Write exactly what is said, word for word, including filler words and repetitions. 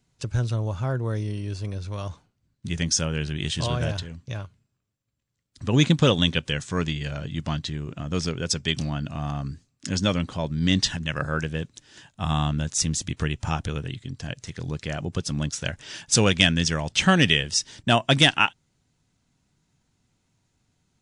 Depends on what hardware you're using as well. You think so? There's issues oh, with yeah. that too. Yeah. But we can put a link up there for the uh, Ubuntu. Uh, those are that's a big one. Um, there's another one called Mint. I've never heard of it. Um, that seems to be pretty popular that you can t- take a look at. We'll put some links there. So again, these are alternatives. Now, again, I,